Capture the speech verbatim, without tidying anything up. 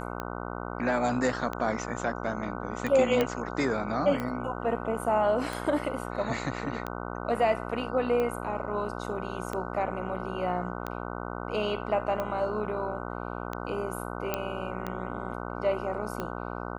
La bandeja paisa, exactamente. Dice que bien surtido, ¿no? Es súper pesado. Es como, o sea, es frijoles, arroz, chorizo, carne molida, eh, plátano maduro, este, ya dije arroz, sí,